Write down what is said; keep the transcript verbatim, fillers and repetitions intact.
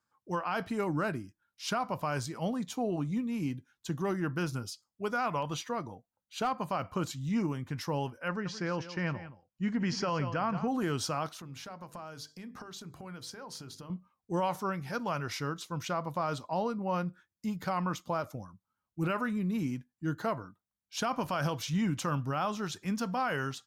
or I P O ready, Shopify is the only tool you need to grow your business without all the struggle. Shopify puts you in control of every, every sales, sales channel. channel. You could be you selling, be selling Don Julio socks from Shopify's in-person point of sale system, or offering Headliner shirts from Shopify's all-in-one e-commerce platform. Whatever you need, you're covered. Shopify helps you turn browsers into buyers